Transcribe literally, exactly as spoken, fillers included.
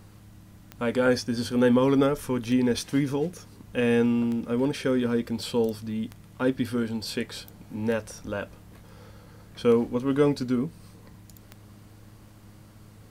Hi guys, this is René Molenaar for G N S three volt, and I want to show you how you can solve the I P version six NAT lab. So what we're going to do